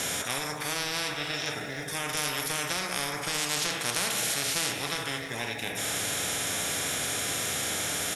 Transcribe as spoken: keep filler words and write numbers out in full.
Avrupa'ya gidecek, yukarıdan yukarıdan Avrupa'ya inecek kadar şey, o da büyük bir hareket.